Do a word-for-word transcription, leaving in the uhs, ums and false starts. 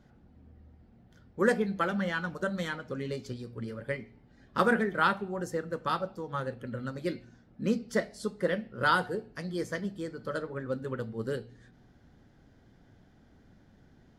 உலகின் பழமையான முதன்மையான தொழிலை செய்யக்கூடியவர்கள். அவர்கள் ராகுவோடு சேர்ந்து பாபத்துவமாக இருக்கின்ற நிலைமையில் நீச்ச சுக்கிரன், ராகு, அங்கே சனி கேது தொடர்புகள் வந்துவிடும் போது